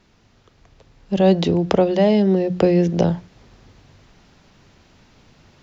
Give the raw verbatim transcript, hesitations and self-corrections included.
радиоуправляемые поезда